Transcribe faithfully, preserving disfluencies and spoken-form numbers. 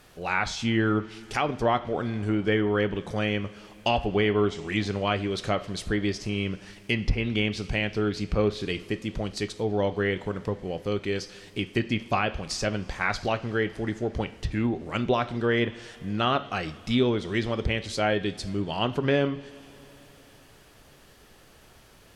last year. Calvin Throckmorton, who they were able to claim off of waivers, reason why he was cut from his previous team. In ten games with the Panthers, he posted a fifty point six overall grade according to Pro Football Focus, a fifty-five point seven pass blocking grade, forty-four point two run blocking grade. Not ideal. There's a reason why the Panthers decided to move on from him.